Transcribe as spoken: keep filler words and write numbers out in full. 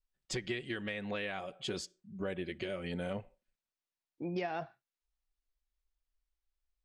to get your main layout just ready to go, you know? Yeah.